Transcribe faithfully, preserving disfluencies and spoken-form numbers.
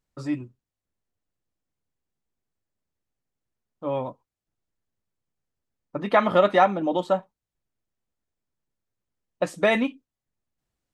برازيل. اه. هديك يا عم خيارات يا عم، الموضوع سهل. اسباني،